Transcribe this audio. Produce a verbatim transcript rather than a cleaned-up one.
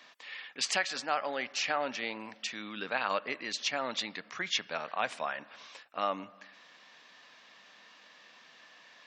This text is not only challenging to live out, it is challenging to preach about, I find. Um,